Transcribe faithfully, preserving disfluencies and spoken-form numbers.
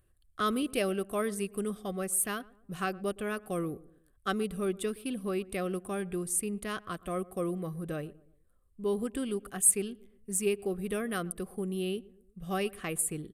আমি তেওঁলোকৰ যিকোনো সমস্যা ভাগ বতৰা কৰোঁ, আমি ধৈৰ্যশীল হৈ তেওঁলোকৰ দুঃচিন্তা আঁতৰ কৰোঁ মহোদয়। বহুতো লোক আছিল যিয়ে ক'ভিডৰ নামটো শুনিয়েই ভয় খাইছিল।